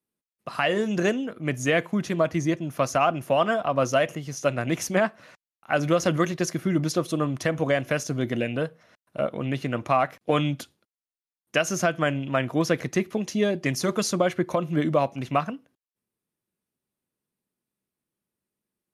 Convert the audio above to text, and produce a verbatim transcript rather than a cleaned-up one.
Hallen drin mit sehr cool thematisierten Fassaden vorne, aber seitlich ist dann da nichts mehr. Also du hast halt wirklich das Gefühl, du bist auf so einem temporären Festivalgelände äh, und nicht in einem Park. Und das ist halt mein, mein großer Kritikpunkt hier. Den Zirkus zum Beispiel konnten wir überhaupt nicht machen.